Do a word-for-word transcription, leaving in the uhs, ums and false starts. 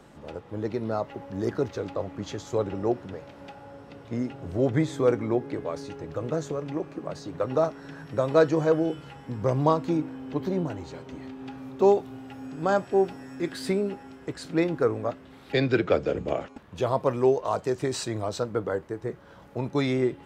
भारत में, लेकिन मैं आपको लेकर चलता हूँ पीछे स्वर्गलोक में, कि वो भी स्वर्गलोक के वासी थे। गंगा स्वर्गलोक के वासी, गंगा गंगा जो है वो ब्रह्मा की पुत्री मानी जाती है। तो मैं आपको एक सीन एक्सप्लेन करूँगा। इंद्र का दरबार, जहाँ पर लोग आते थे, सिंहासन पे बैठते थे, उनको ये